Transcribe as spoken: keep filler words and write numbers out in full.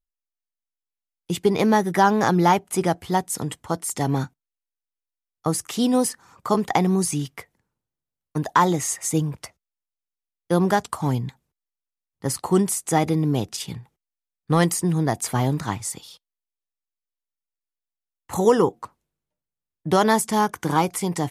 Ich bin immer gegangen am Leipziger Platz und Potsdamer. Aus Kinos kommt eine Musik. Und alles singt. Irmgard Keun. Das kunstseidene Mädchen. neunzehnhundertzweiunddreißig. Prolog. Donnerstag, dreizehnter